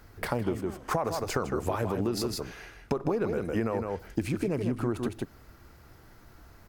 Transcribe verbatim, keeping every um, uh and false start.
kind of Protestant term, revivalism. But wait a minute, you know, if you can have Eucharistic